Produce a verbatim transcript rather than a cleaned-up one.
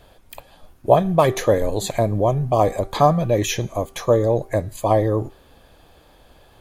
One by trails and one by a combination of trail and fire.